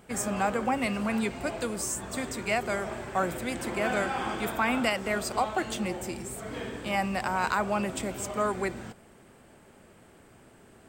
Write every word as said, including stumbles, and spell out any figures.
It's another one, and when you put those two together or three together, you find that there's opportunities, and uh, I wanted to explore with